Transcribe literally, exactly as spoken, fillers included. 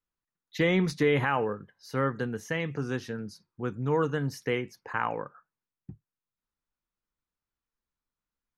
James J. Howard served in the same positions with Northern States Power.